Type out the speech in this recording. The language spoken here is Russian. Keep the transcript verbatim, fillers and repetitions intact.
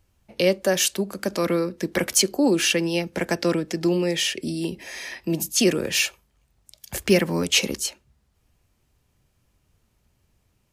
Это штука, которую ты практикуешь, а не про которую ты думаешь и медитируешь в первую очередь.